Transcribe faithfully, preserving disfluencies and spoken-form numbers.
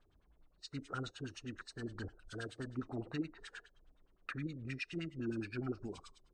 Si Prince succède à la tête du comté, puis duché de Genevois.